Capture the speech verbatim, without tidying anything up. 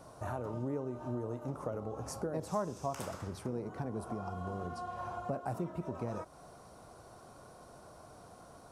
I had a really, really incredible experience. It's hard to talk about because it's really, it kind of goes beyond words, but I think people get it.